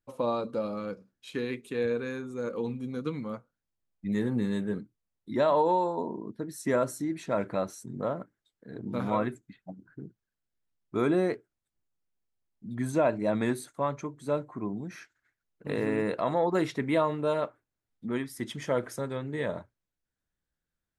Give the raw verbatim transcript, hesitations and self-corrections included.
Kafada şekereze. Onu dinledin mi? Dinledim dinledim. Ya o tabii siyasi bir şarkı aslında. E, Aha. muhalif bir şarkı. Böyle güzel yani melodisi falan çok güzel kurulmuş. Hı hı. E, ama o da işte bir anda böyle bir seçim şarkısına döndü ya.